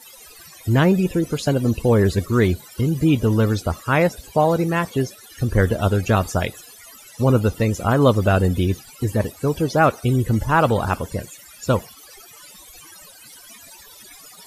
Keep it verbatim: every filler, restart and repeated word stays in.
ninety-three percent of employers agree Indeed delivers the highest quality matches compared to other job sites. One of the things I love about Indeed is that it filters out incompatible applicants. So,